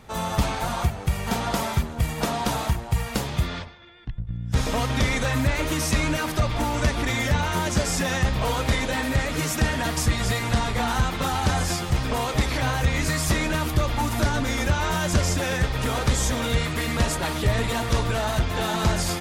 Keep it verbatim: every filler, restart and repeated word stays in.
Ό,τι δεν έχεις είναι αυτό που δεν χρειάζεσαι. Ό,τι δεν έχεις δεν αξίζει να αγαπάς. Ό,τι χαρίζεις είναι αυτό που θα μοιράζεσαι. Κι ό,τι σου λείπει μες στα χέρια το κρατάς.